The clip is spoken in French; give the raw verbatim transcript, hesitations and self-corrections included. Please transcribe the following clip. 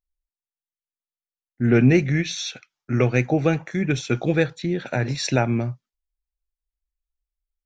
Le négus l'aurait convaincu de se convertir à l'islam.